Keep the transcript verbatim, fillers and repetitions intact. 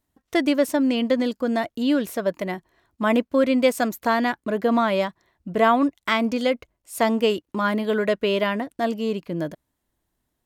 പത്ത് ദിവസം നീണ്ടുനിൽക്കുന്ന ഈ ഉത്സവത്തിന് മണിപ്പൂരിന്റെ സംസ്ഥാന മൃഗമായ ബ്രൗൺ ആന്റിലഡ് സംഗൈ മാനുകളുടെ പേരാണ് നൽകിയിരിക്കുന്നത്.